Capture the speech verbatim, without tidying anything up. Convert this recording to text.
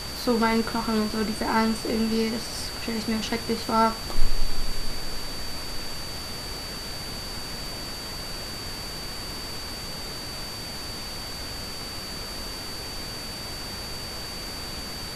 zu meinen Knochen und so, diese Angst irgendwie, das stelle ich mir schrecklich vor.